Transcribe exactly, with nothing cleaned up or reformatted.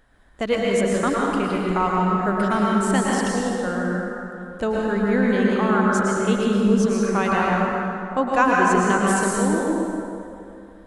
That it was a complicated problem her common sense told her, though her yearning arms and aching bosom cried out, "Oh God, is it not simple?"